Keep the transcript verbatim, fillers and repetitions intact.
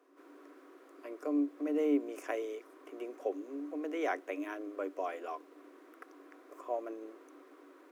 มันก็ไม่ได้มีใครจริงๆผมก็ไม่ได้อยากแต่งงานบ่อยๆหรอกพอมัน